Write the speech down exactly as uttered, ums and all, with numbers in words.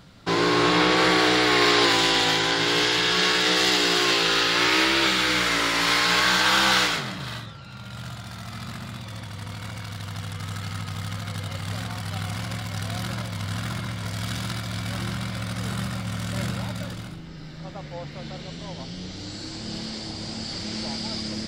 Ota posto, targa prova.